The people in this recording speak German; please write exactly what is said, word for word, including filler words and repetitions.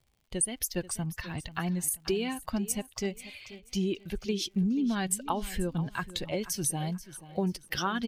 der Selbstwirksamkeit, eines der Konzepte, die wirklich niemals aufhören, aktuell zu sein und gerade